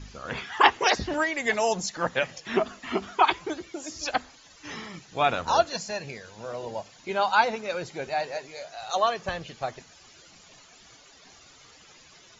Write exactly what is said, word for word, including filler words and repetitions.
Sorry. I was reading an old script. Whatever. I'll just sit here for a little while. You know, I think that was good. I, I, a lot of times you talk to